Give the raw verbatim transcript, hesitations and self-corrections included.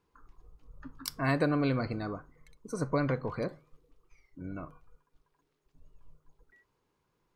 Ah, esto no me lo imaginaba. ¿Estos se pueden recoger? No.